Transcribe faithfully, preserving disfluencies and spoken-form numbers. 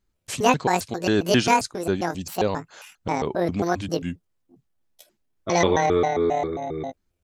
Au final, correspondait déjà à ce que vous aviez envie de faire euh, au moment du début. Alors, euh,